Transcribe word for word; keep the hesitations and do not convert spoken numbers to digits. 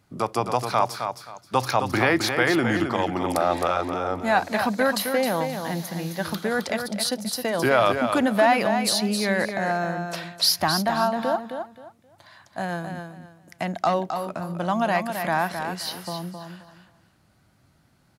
Dat, dat, dat, gaat, dat gaat breed spelen nu de komende maanden. En, uh, ja, er gebeurt veel, Anthony. Er gebeurt echt ontzettend veel. Ja. Hoe kunnen wij ons hier uh, staande houden? Uh, en ook een belangrijke vraag is van...